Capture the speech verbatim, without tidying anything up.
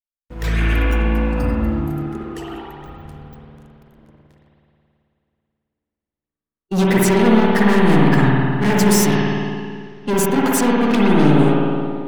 Екатерина Кононенко, продюсер. Инструкция по применению.